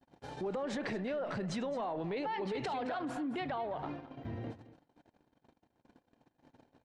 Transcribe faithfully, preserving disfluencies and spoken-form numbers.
我当时肯定很激动啊，我没我没找詹姆斯，你别找我了。